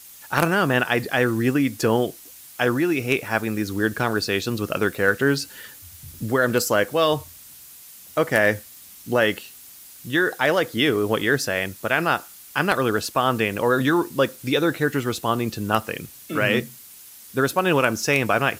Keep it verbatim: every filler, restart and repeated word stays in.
I don't know, man. I, I really don't... I really hate having these weird conversations with other characters where I'm just like, well, okay, like, you're... I like you and what you're saying, but I'm not... I'm not really responding, or you're like the other character's responding to nothing, right? Mm-hmm. They're responding to what I'm saying, but I'm not